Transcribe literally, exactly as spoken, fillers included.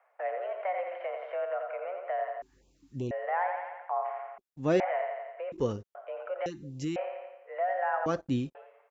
A new television show documented the life of various people, including Jay Leilawati,